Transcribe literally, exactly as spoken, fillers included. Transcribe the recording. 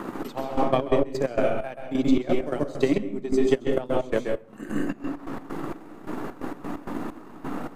talk about it uh, at B G F, where I'm staying, which is a GEM Fellowship.